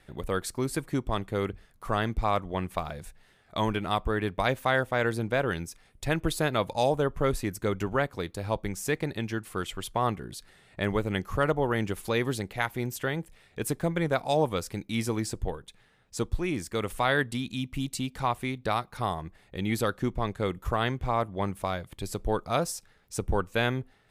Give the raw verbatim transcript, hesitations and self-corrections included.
with our exclusive coupon code crime pod fifteen. Owned and operated by firefighters and veterans, ten percent of all their proceeds go directly to helping sick and injured first responders. And with an incredible range of flavors and caffeine strength, it's a company that all of us can easily support. So please go to fire dept coffee dot com and use our coupon code crime pod fifteen to support us, support them,